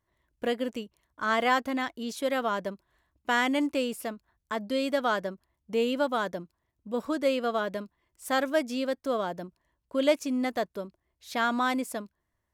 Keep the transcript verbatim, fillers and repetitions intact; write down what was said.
പ്രകൃതി, ആരാധന ഈശ്വരവാദം, panentheism, അദ്വൈതവാദം, ദൈവവാദം, ബഹുദൈവവാദം, സർവ്വജീവത്വവാദം, കുലചിഹ്നതത്വം, shamanism